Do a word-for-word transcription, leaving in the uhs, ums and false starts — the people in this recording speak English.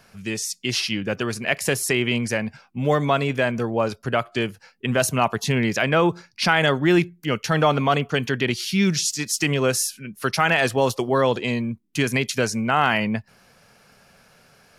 this issue, that there was an excess savings and more money than there was productive investment opportunities. I know China really, you know, turned on the money printer, did a huge st- stimulus for China as well as the world in two thousand eight, two thousand nine.